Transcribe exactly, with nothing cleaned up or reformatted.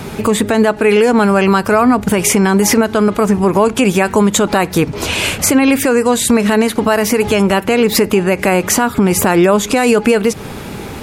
είκοσι πέντε Απριλίου, Εμμανουέλ Μακρόν, όπου θα έχει συνάντηση με τον Πρωθυπουργό Κυριάκο Μητσοτάκη. Συνελήφθη ο οδηγός της μηχανής που παρέσυρε και εγκατέλειψε τη δεκαεξάχρονη στα Λιώσια, η οποία βρίσκεται